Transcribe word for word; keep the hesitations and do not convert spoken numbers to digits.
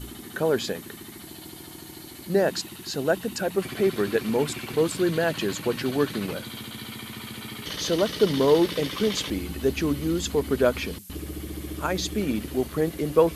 Color sync. Next, select the type of paper that most closely matches what you're working with. Select the mode and print speed that you'll use for production. High speed will print in both